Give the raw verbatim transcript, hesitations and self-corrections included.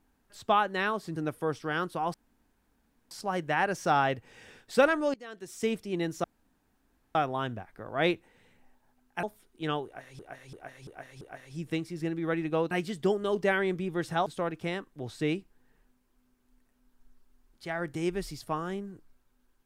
spot now since in the first round, so I'll slide that aside. So then I'm really down to safety and inside linebacker, right? You know, I, I, I, I, he thinks he's going to be ready to go. I just don't know Darian Beaver's health. Start of camp, we'll see. Jared Davis, he's fine.